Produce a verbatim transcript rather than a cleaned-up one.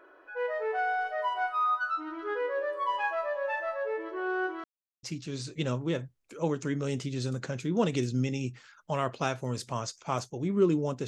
Teachers, you know, we have over three million teachers in the country. We want to get as many on our platform as possible. We really want this